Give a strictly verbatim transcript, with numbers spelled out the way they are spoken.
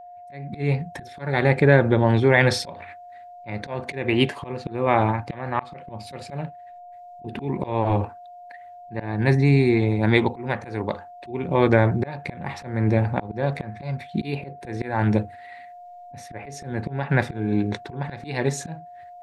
محتاج إيه تتفرج عليها كده بمنظور عين الصقر، يعني تقعد كده بعيد خالص اللي هو كمان عشر خمستاشر سنة وتقول آه ده الناس دي لما يبقى كلهم اعتذروا بقى تقول آه ده ده كان أحسن من ده، أو ده كان فاهم فيه إيه حتة زيادة عن ده. بس بحس إن طول ما إحنا في ال... طول ما إحنا فيها لسه